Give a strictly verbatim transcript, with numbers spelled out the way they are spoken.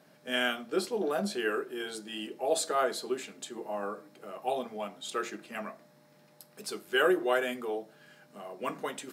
And this little lens here is the all-sky solution to our uh, all-in-one Starshoot camera. It's a very wide-angle uh, one point two